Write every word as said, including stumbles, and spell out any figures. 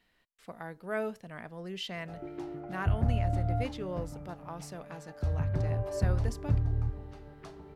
for our growth and our evolution, not only as individuals, but also as a collective. So this book